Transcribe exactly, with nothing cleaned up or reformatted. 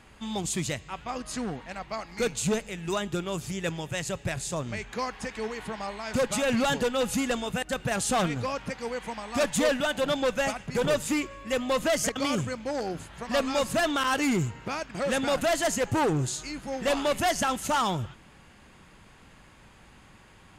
mon sujet. About you and about me. Que Dieu éloigne de nos vies les mauvaises personnes. May God take away from our lives. Que Dieu éloigne de nos vies les mauvaises personnes. May God take away from our lives. Que Dieu éloigne de nos mauvais, de nos vies les mauvais amis, les mauvais maris, les mauvaises épouses, les mauvais enfants.